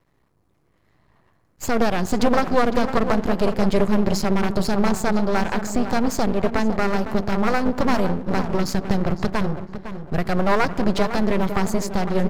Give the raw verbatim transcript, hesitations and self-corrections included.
Saudara, sejumlah keluarga korban tragedi Kanjuruhan bersama ratusan massa menggelar aksi Kamisan di depan Balai Kota Malang kemarin empat belas September petang. Mereka menolak kebijakan renovasi Stadion